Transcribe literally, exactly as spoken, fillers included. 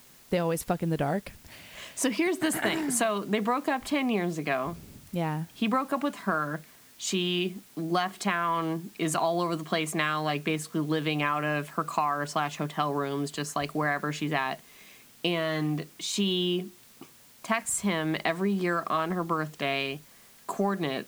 They always fuck in the dark. So here's this thing. So they broke up ten years ago. Yeah. He broke up with her. She left town, is all over the place now, like basically living out of her car slash hotel rooms, just like wherever she's at. And she texts him every year on her birthday coordinates